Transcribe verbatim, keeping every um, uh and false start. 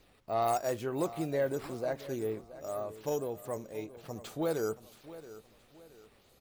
Uh, as you're looking there, this is actually a uh, photo from a from Twitter.